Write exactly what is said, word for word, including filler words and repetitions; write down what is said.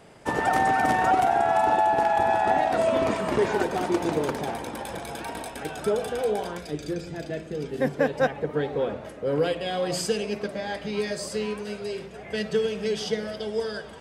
I have a sneaking suspicion that Bobby Lee will attack. I don't know why, I just have that feeling that he's going to attack the breakaway. Well, right now he's sitting at the back. He has seemingly been doing his share of the work.